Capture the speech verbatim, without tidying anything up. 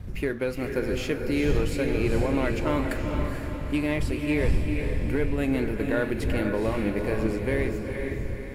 pure bismuth as it's shipped to you. They'll send you either one large hunk. You can actually hear it dribbling into the garbage can below me because it's very